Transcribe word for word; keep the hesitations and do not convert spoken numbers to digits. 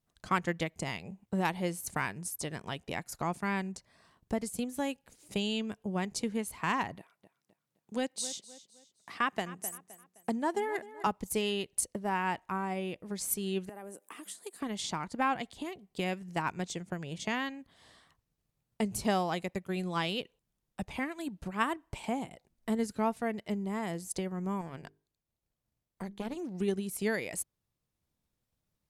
contradicting that his friends didn't like the ex-girlfriend, but it seems like fame went to his head, which, which, which happens. happens. Another update that I received that I was actually kind of shocked about, I can't give that much information until I get the green light. Apparently Brad Pitt and his girlfriend Inez de Ramon are getting really serious.